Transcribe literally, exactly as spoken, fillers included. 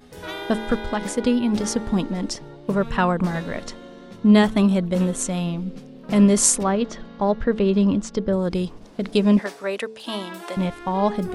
Of perplexity and disappointment overpowered Margaret. Nothing had been the same, and this slight, all-pervading instability had given her greater pain than if all had been